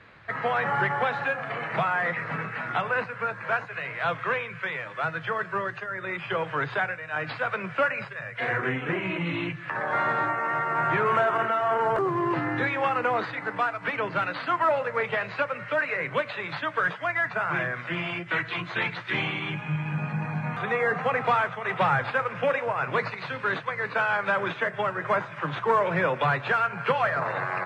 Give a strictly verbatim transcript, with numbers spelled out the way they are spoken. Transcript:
Point requested by Elizabeth Bethany of Greenfield on the George Brewer Terry Lee Show for a Saturday night, seven thirty-six. Terry Lee, you'll never know. Do you want to know a secret by the Beatles on a super oldie weekend, seven thirty-eight, Wixie Super Swinger Time. Wixie, thirteen sixteen. Near twenty-five twenty-five, seven forty-one, Wixie Super Swinger Time. That was checkpoint requested from Squirrel Hill by John Doyle.